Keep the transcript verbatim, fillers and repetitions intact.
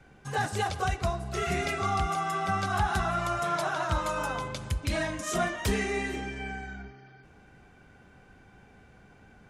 Ya estoy contigo, pienso en ti.